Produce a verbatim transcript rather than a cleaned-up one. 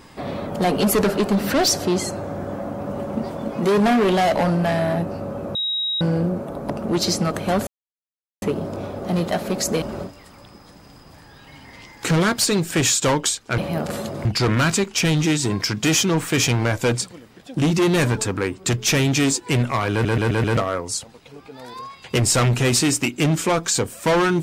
Like instead of eating fresh fish, they now rely on, uh, which is not healthy, and it affects their collapsing fish stocks and health. Dramatic changes in traditional fishing methods lead inevitably to changes in island styles. In some cases, the influx of foreign